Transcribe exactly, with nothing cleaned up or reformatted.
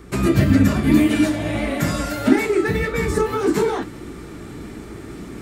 Ladies, let me make some noise. Come on.